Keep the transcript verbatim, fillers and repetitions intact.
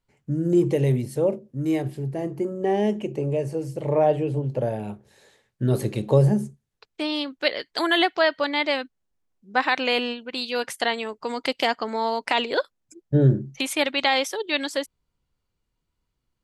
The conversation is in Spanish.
ni televisor, ni absolutamente nada que tenga esos rayos ultra no sé qué cosas. Sí, pero uno le puede poner, eh, bajarle el brillo extraño, como que queda como cálido. Mm. ¿Sí servirá eso? Yo no sé.